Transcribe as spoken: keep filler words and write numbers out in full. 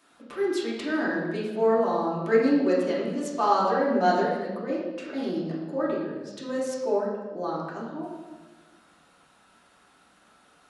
The prince returned before long, bringing with him his father and mother and a great train of courtiers to escort Lanka home.